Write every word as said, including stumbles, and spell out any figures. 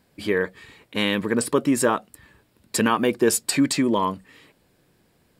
here, and we're going to split these up to not make this too, too long.